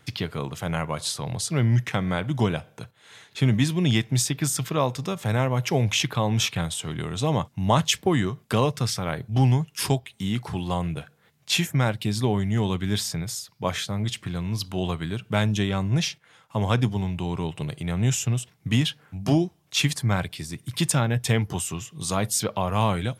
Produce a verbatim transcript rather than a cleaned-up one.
dik yakaladı Fenerbahçe savunmasını ve mükemmel bir gol attı. Şimdi biz bunu yetmiş sekiz sıfır altıda Fenerbahçe on kişi kalmışken söylüyoruz ama maç boyu Galatasaray bunu çok iyi kullandı. Çift merkezli oynuyor olabilirsiniz. Başlangıç planınız bu olabilir. Bence yanlış ama hadi bunun doğru olduğuna inanıyorsunuz. Bir, bu çift merkezi iki tane temposuz Zayt ve Arao ile